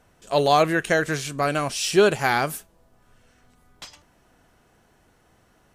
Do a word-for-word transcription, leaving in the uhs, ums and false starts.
a lot of your characters by now should have.